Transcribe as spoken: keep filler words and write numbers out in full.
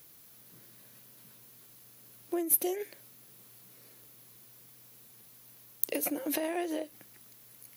Winston? It's not fair, is it?